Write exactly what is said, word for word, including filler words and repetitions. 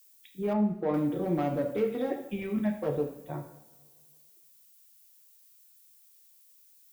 Hi ha un pont romà de pedra i un aqüeducte.